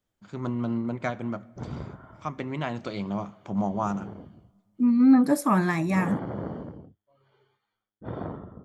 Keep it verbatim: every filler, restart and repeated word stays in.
คือมันมันมันกลายเป็นแบบความเป็นวินัยในตัวเองแล้วอะผมมองว่านะอืมมันก็สอนหลายอย่าง